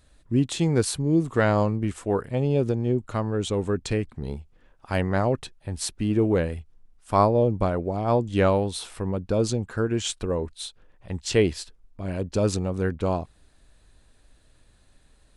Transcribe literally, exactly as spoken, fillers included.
Reaching the smooth ground before any of the newcomers overtake me, I mount and speed away, followed by wild yells from a dozen Kurdish throats and chased by a dozen of their dogs.